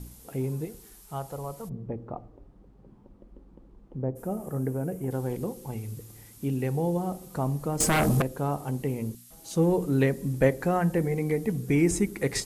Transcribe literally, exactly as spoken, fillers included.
అయింది. ఆ తర్వాత బెక్కా బెక్కా రెండు వేల ఇరవైలో అయింది. ఈ లెనోవో కంకాసా బెక్కా అంటే ఏంటి? సో లె బెక్కా అంటే మీనింగ్ ఏంటి? Basic X